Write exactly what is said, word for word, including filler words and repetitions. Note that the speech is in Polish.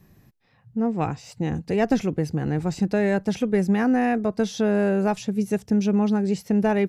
No właśnie, to ja też lubię zmiany. Właśnie to ja też lubię zmiany, bo też y, zawsze widzę w tym, że można gdzieś z tym dalej